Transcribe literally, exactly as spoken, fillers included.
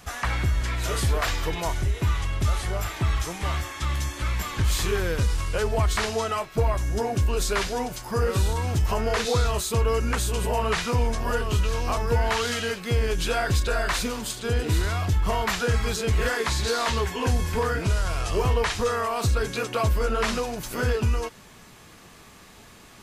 That's right, come on. That's right, come on. Shit, they watching when I park Ruthless and Roof Chris. I'm on well, so the initials on a dude rich. I gon' eat again, Jack Stacks, Houston. Hum Davis and Gates, yeah, I'm the blueprint. Well apparel, I stay dipped off in a new fit.